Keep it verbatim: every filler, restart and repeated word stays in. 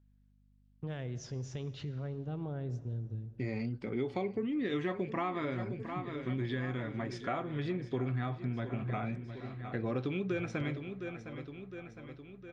É, isso incentiva ainda mais, né? Daí. É, então, eu falo por mim mesmo. Eu já comprava, quando já era mais caro. Imagine por um real que não vai comprar, né? E agora eu tô mudando essa mentalidade.